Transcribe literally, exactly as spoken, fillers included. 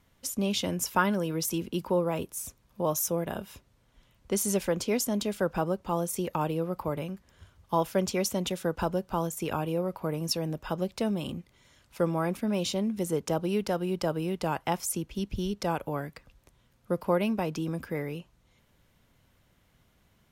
First Nations finally receive equal rights. Well, sort of. This is a Frontier Center for Public Policy audio recording. All Frontier Center for Public Policy audio recordings are in the public domain. For more information, visit w w w dot f c p p dot org. Recording by Dee McCreary.